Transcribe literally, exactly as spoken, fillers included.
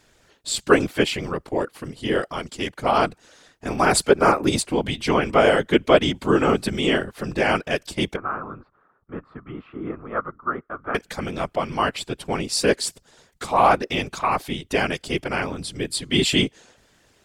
spring fishing report from here on Cape Cod. And last but not least, we'll be joined by our good buddy Bruno Demir from down at Cape and Islands Mitsubishi, and we have a great event coming up on March the twenty-sixth, Cod and Coffee down at Cape and Islands Mitsubishi.